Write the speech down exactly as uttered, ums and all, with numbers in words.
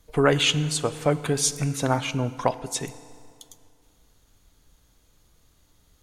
Operations for Focus International Property.